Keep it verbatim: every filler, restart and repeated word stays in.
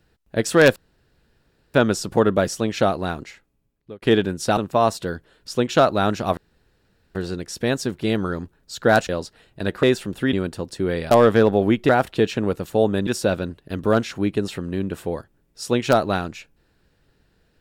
X-Ray F M is supported by Slingshot Lounge. Located in South and Foster, Slingshot Lounge offers an expansive game room, scratch ales, and a craze from three to until two a.m. Our available weekday craft kitchen with a full menu to seven, and brunch weekends from noon to four. Slingshot Lounge.